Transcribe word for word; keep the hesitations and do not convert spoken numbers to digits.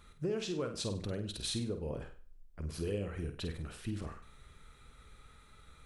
There she went sometimes to see the boy, and there he had taken a fever.